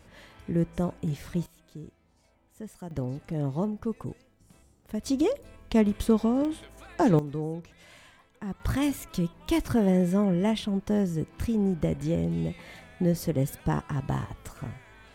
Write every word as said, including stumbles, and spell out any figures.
Le temps est frisqué. Ce sera donc un rhum coco. Fatigué? Calypso rose? Allons donc. À presque quatre-vingts ans, la chanteuse trinidadienne ne se laisse pas abattre.